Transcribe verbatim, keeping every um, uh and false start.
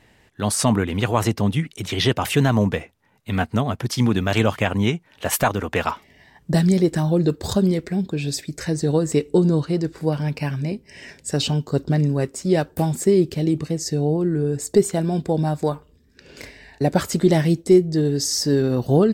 L'ensemble Les Miroirs étendus est dirigé par Fiona Mombay. Et maintenant, un petit mot de Marie-Laure Garnier, la star de l'opéra. Damiel est un rôle de premier plan que je suis très heureuse et honorée de pouvoir incarner, sachant qu'Othman Louati a pensé et calibré ce rôle spécialement pour ma voix. La particularité de ce rôle,